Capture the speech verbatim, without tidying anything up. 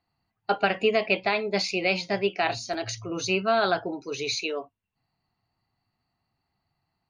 A partir d'aquest any decideix dedicar-se en exclusiva a la composició.